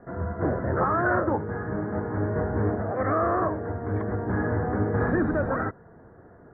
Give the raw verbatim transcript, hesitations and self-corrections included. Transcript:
Condenado! Ora!